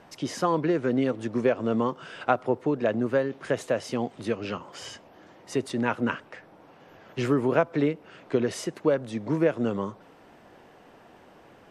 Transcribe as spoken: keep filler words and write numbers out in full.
ce qui semblait venir du gouvernement à propos de la nouvelle prestation d'urgence. C'est une arnaque. Je veux vous rappeler que le site Web du gouvernement